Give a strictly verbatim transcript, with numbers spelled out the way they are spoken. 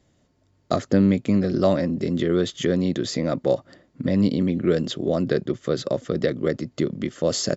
after making the long and dangerous journey to Singapore many immigrants wanted to first offer their gratitude before settling